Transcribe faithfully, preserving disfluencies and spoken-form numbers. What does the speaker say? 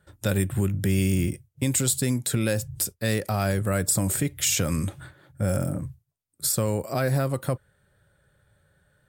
that it would be interesting to let A I write some fiction. Uh, so I have a couple.